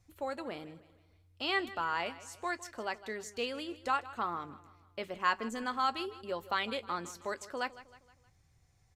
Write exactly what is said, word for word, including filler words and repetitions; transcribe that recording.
for the win. And by sports collectors daily dot com. If it happens in the hobby, you'll find it on Sports Collect.